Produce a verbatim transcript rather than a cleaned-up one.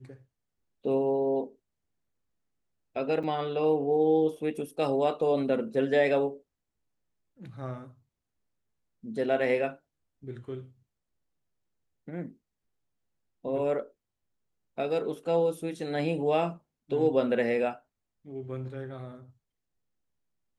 तो अगर मान लो वो स्विच उसका हुआ तो अंदर जल जाएगा वो, हाँ जला रहेगा। बिल्कुल। हम्म। और अगर उसका वो स्विच नहीं हुआ तो वो हम्म, बंद रहेगा। वो बंद रहेगा हाँ।